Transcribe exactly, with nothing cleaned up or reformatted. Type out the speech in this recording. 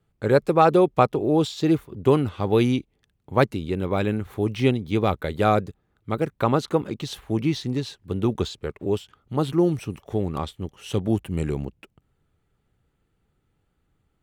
رٮ۪تہٕ وادو پتہٕ اوس صرف دۄن ہوٲیی وتہِ یِنہٕ والٮ۪ن فوجِین یہِ واقعہٕ یاد، مگر کم از کم أکِس فوجی سٕنٛدِس بندوقس پٮ۪ٹھ اوس مظلوم سُنٛد خوٗن آسنُک ثبوٗت مِلیومُت۔